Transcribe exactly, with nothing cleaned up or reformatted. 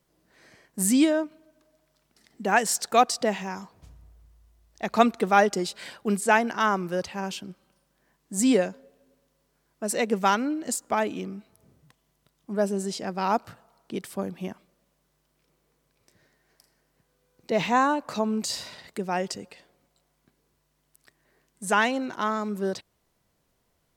Siehe, da ist Gott der Herr. Er kommt gewaltig und sein Arm wird herrschen. Siehe, was er gewann, ist bei ihm. Und was er sich erwarb, geht vor ihm her. Der Herr kommt gewaltig. Sein Arm wird